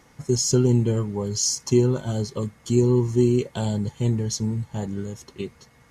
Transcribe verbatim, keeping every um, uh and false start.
The cylinder was still as Ogilvy and Henderson had left it.